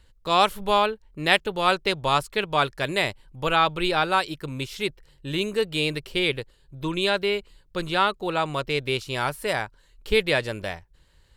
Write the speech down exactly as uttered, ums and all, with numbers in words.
Korfball, नैट्टबाल ते basketball कन्नै बराबरी आह्‌ला इक मिश्रत लिंग गेंद खेढ दुनिया दे पंजाह् कोला मते देशें आसेआ खेढेआ जंदा ऐ।